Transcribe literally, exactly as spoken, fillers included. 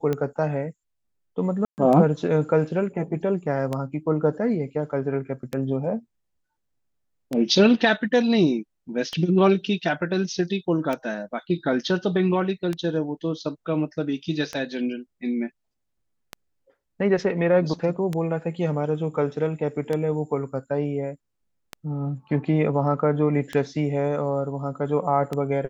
कोलकाता है, तो मतलब हाँ। कल्चरल कैपिटल क्या है वहाँ की? कोलकाता ही है क्या कल्चरल कैपिटल जो है? कल्चरल कैपिटल नहीं, वेस्ट बंगाल की कैपिटल सिटी कोलकाता है, बाकी कल्चर तो बंगाली कल्चर है, वो तो सबका मतलब एक ही जैसा है जनरल इनमें। नहीं, जैसे मेरा एक दोस्त है तो वो बोल रहा था कि हमारा जो कल्चरल कैपिटल है वो कोलकाता ही है। हाँ, क्योंकि वहाँ का जो लिटरेसी है और वहाँ का जो आर्ट वगैरह